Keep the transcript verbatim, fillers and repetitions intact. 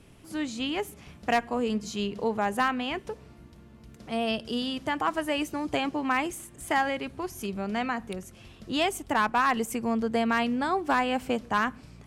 Todos os dias para corrigir o vazamento é, e tentar fazer isso num tempo mais célere possível, né, Matheus? E esse trabalho, segundo o DEMAI, não vai afetar